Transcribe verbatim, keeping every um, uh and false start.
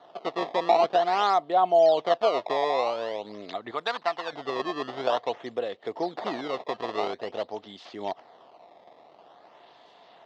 tutto sommato abbiamo tra poco, eh, ricordiamo intanto che devo dire l'uso della coffee break, con cui lo sto proprio tra pochissimo.